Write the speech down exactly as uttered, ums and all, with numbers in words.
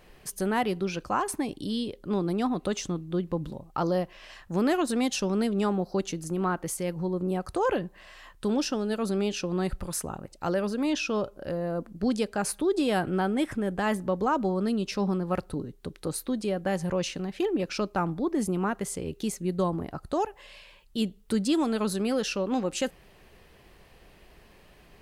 Сценарій дуже класний і ну, на нього точно дадуть бабло. Але вони розуміють, що вони в ньому хочуть зніматися як головні актори, тому що вони розуміють, що воно їх прославить. Але розуміють, що е, будь-яка студія на них не дасть бабла, бо вони нічого не вартують. Тобто студія дасть гроші на фільм, якщо там буде зніматися якийсь відомий актор. І тоді вони розуміли, що, ну, взагалі,